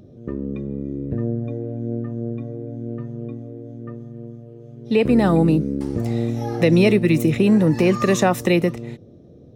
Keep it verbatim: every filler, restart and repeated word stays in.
Liebe Naomi, wenn wir über unsere Kinder und die Elternschaft reden,